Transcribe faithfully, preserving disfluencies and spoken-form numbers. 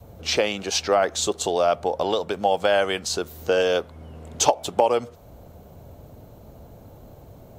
change of strike, subtle there, but a little bit more variance of the top to bottom.